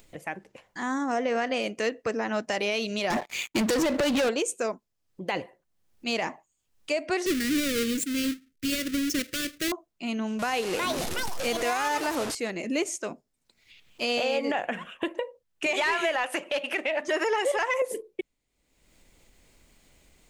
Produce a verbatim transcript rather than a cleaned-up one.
Interesante. Ah, vale, vale. Entonces, pues la anotaré ahí, mira. Entonces, pues yo, listo. Dale. Mira, ¿qué personaje de Disney pierde un zapato en un baile? Eh, te voy a dar las opciones, ¿listo? Eh, eh, no. ¿Qué? Ya me la sé, creo. ¿Ya te la sabes?